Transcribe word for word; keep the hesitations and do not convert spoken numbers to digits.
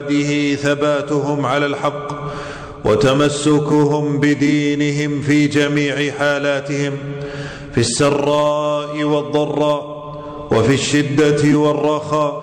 به ثباتهم على الحق وتمسكهم بدينهم في جميع حالاتهم، في السراء والضراء وفي الشدة والرخاء.